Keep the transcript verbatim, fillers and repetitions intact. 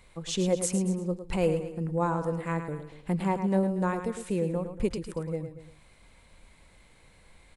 For she had seen him look pale and wild and haggard, and had known neither fear nor pity for him.